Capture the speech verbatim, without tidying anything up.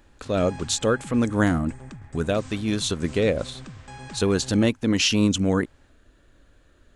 cloud would start from the ground without the use of the gas, so as to make the machines more